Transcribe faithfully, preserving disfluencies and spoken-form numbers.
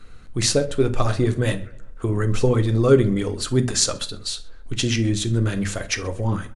We slept with a party of men who were employed in loading mules with this substance, which is used in the manufacture of wine.